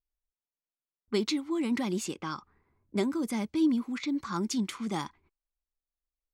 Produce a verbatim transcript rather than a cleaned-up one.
《韦志倭人传》里写道，能够在卑弥呼身旁进出的